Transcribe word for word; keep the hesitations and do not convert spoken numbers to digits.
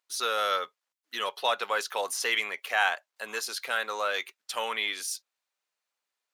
a you know a plot device called Saving the Cat, and this is kind of like Tony's